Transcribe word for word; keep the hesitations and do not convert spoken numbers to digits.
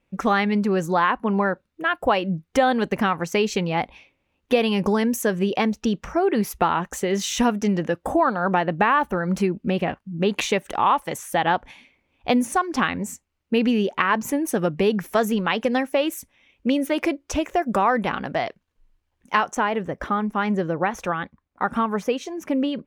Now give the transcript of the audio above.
climb into his lap when we're not quite done with the conversation yet, getting a glimpse of the empty produce boxes shoved into the corner by the bathroom to make a makeshift office setup, and sometimes maybe the absence of a big fuzzy mic in their face means they could take their guard down a bit. Outside of the confines of the restaurant, our conversations can be